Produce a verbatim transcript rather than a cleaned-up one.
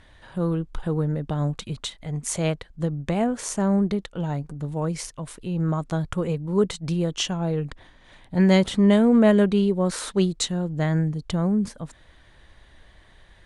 whole poem about it and said, "The bell sounded like the voice of a mother to a good dear child, and that no melody was sweeter than the tones of